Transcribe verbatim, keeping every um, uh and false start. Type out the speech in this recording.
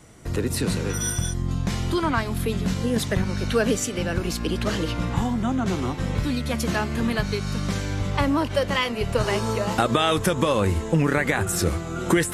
È deliziosa, vero? Tu non hai un figlio. Io speravo che tu avessi dei valori spirituali. Oh, no, no, no, no. Tu gli piaci tanto, me l'ha detto. È molto trendy il tuo vecchio, eh? About a Boy, un ragazzo. Questa